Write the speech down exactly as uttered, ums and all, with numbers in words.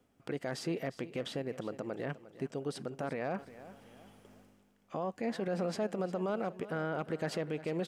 aplikasi Epic Games-nya nih teman-teman ya. Ditunggu sebentar ya. Oke, sudah selesai teman-teman aplikasi Epic Games